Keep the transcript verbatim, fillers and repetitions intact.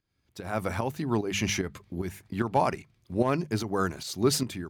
to have a healthy relationship with your body. One is awareness. Listen to your